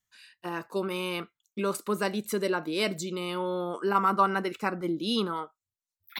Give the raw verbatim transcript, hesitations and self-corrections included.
eh, come lo sposalizio della Vergine o la Madonna del Cardellino.